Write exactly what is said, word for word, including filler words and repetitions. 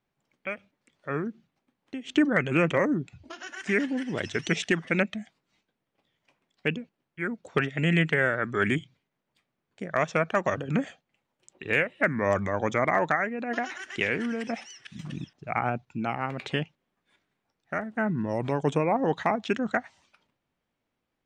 أه تشتبه نذاته كيف واجه تشتبه نتا هذا يكون يعني لده بولي كي أصلا تقولنا يا مرنا كجرا وكاي كده كيف لده جات نامته هذا مرنا كجرا وكاي كده